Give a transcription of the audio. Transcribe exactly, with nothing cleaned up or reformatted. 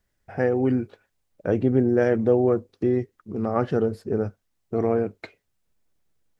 حاول اجيب اللاعب دوت ايه من عشر اسئلة. ايه رأيك؟